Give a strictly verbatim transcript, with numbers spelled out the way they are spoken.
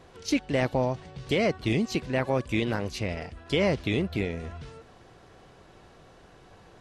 직래고 개둔 직래고 균낭체 개둔둔